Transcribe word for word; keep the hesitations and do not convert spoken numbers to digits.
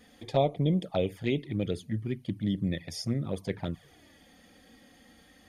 Mittag nimmt Alfred immer das übrig gebliebene Essen aus der Kantine.